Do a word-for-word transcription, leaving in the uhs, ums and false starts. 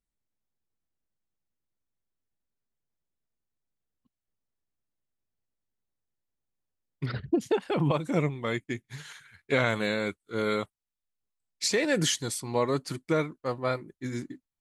Bakarım belki. Yani evet. e, Şey, ne düşünüyorsun bu arada? Türkler, ben iz-